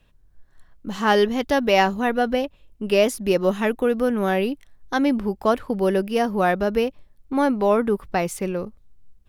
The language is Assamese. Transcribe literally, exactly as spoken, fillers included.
ভাল্ভ এটা বেয়া হোৱাৰ বাবে গেছ ব্যৱহাৰ কৰিব নোৱাৰি আমি ভোকত শুবলগীয়া হোৱাৰ বাবে মই বৰ দুখ পাইছিলোঁ।